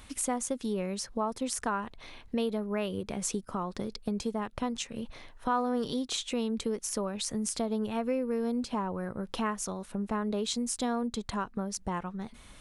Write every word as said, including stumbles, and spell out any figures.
successive years, Walter Scott made a raid, as he called it, into that country, following each stream to its source and studying every ruined tower or castle from foundation stone to topmost battlement.